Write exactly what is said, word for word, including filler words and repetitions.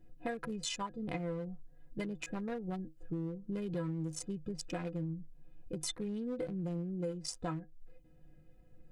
Heracles shot an arrow. Then a tremor went through, lay down the sleepless dragon. It screamed and then lay stark.